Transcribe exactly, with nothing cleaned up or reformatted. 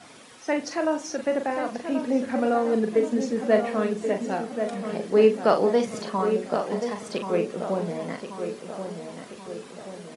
So tell us a bit about the people who come along and the businesses they're trying to set up. Okay, we've got all this time, we've got a fantastic group of women.